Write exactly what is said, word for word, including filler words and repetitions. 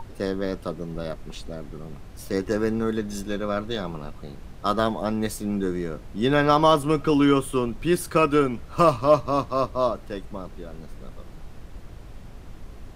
T V tadında yapmışlardır onu. S T V'nin öyle dizileri vardı ya amına koyayım. Adam annesini dövüyor. Yine namaz mı kılıyorsun pis kadın? Ha ha ha ha ha. Tekme atıyor annesine falan.